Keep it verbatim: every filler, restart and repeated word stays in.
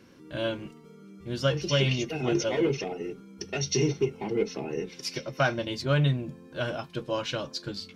Um, he was like playing the flute. Horrifying. That's genuinely horrifying. It's five minutes. He's going in uh, after four shots because